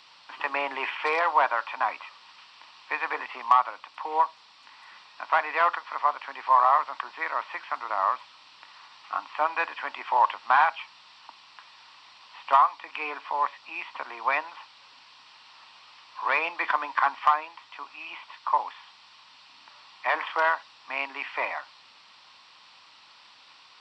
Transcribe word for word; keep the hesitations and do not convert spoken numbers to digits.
to mainly fair weather tonight. Visibility moderate to poor. And finally the outlook for the further twenty-four hours until zero or six hundred hours. On Sunday the twenty-fourth of March, strong to gale force easterly winds, rain becoming confined to east coast. Elsewhere, mainly fair.